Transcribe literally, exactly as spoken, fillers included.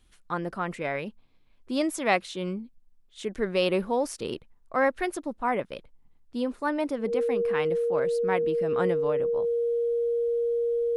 on the contrary, the insurrection should pervade a whole state, or a principal part of it. The employment of a different kind of force might become unavoidable.